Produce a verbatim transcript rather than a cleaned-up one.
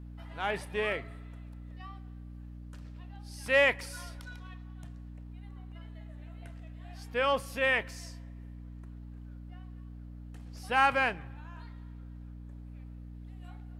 Nice dig. Six. Still six. Seven.